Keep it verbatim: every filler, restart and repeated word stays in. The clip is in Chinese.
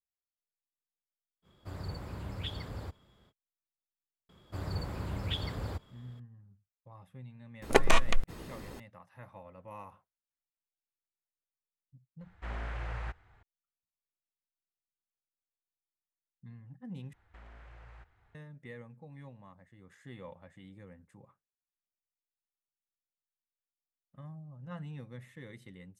嗯，哇，所以您能免费在校园内打，太好了吧？那嗯，那您跟别人共用吗？还是有室友，还是一个人住啊？哦，那您有跟室友一起连接？